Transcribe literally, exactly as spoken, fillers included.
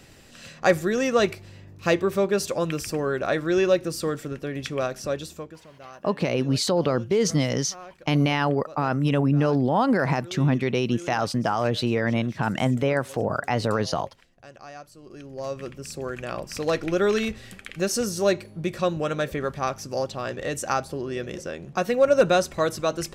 I've really, like, hyper-focused on the sword. I really like the sword for the thirty-two X, so I just focused on that. Okay, we sold our business, and now, we're, um, you know, we no longer have two hundred eighty thousand dollars a year in income, and therefore, as a result. And I absolutely love the sword now. So, like, literally, this has, like, become one of my favorite packs of all time. It's absolutely amazing. I think one of the best parts about this